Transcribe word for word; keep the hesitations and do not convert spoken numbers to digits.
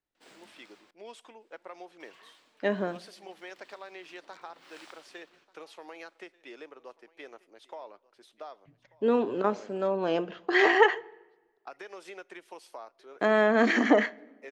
no fígado. Músculo é para movimentos. Uhum. Quando você se movimenta, aquela energia tá rápida ali para ser transformar em A T P. Lembra do A T P na, na escola que você estudava? Não, nossa, não lembro. Adenosina trifosfato. Uh...